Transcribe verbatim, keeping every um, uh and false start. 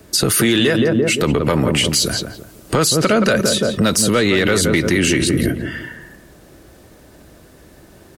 Софи лет, чтобы помучиться, пострадать над своей разбитой жизнью.